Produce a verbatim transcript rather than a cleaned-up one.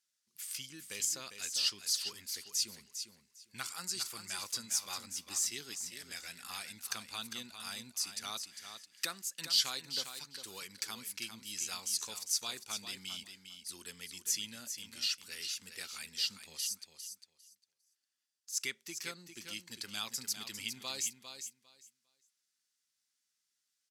Viel besser als Schutz vor Infektion. Nach Ansicht von Mertens waren die bisherigen M R N A-Impfkampagnen ein, Zitat, ganz entscheidender Faktor im Kampf gegen die SARS-CoV zwei Pandemie, so der Mediziner im Gespräch mit der Rheinischen Post. Skeptikern begegnete Mertens mit dem Hinweis,